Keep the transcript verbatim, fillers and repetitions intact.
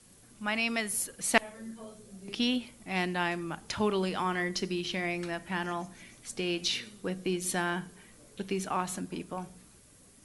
My name is Sarah Suzuki, and I'm totally honored to be sharing the panel stage with these, uh, with these awesome people.